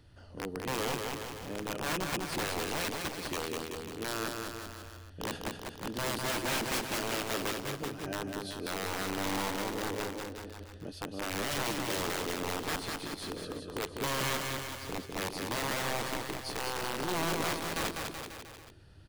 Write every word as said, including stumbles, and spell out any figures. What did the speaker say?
over here, and uh, I don't see all the lights to see all the